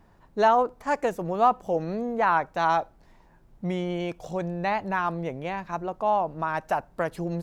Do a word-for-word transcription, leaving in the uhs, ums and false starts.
แล้วถ้าเกิดสมมุติว่าผมอยากจะมีคนแนะนำอย่างเงี้ยครับแล้วก็มาจัดประชุม